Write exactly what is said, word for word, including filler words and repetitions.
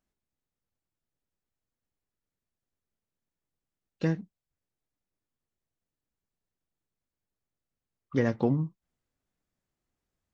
Cái vậy là cũng